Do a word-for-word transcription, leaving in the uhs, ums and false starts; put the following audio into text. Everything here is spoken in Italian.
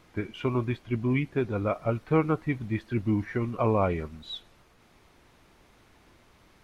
sono distribuite dalla Alternative Distribution Alliance.